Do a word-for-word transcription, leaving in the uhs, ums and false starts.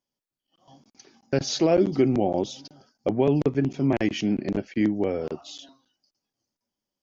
Their slogan was "A world of information in a few words".